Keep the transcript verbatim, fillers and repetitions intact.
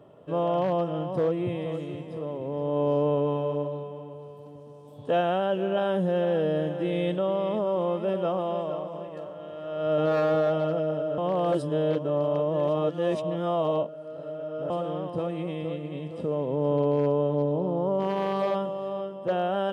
منتوی تو در ره دین و ولایت فضل دانشنا منتوی تو